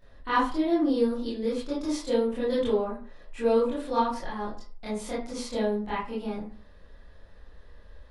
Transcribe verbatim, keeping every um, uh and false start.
After the meal he lifted the stone from the door, drove the flocks out, and set the stone back again.